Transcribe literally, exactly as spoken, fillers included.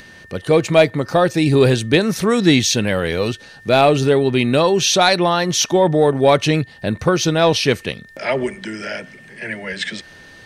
But Coach Mike McCarthy, who has been through these scenarios, vows there will be no sideline scoreboard watching and personnel shifting. I wouldn't do that anyways, because